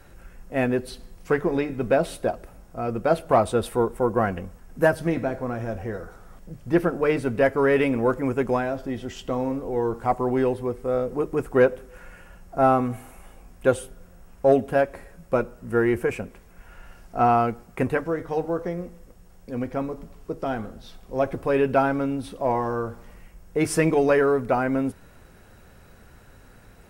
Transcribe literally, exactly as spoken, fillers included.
And it's frequently the best step, uh, the best process for, for grinding. That's me back when I had hair. Different ways of decorating and working with the glass. These are stone or copper wheels with, uh, with, with grit. Um, just old tech, but very efficient. Uh, contemporary cold working, and we come with, with diamonds. Electroplated diamonds are a single layer of diamonds.